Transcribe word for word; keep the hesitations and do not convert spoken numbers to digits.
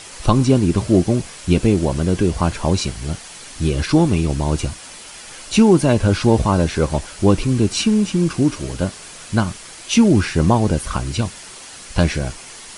房间里的护工也被我们的对话吵醒了，也说没有猫叫。就在他说话的时候，我听得清清楚楚的，那就是猫的惨叫。但是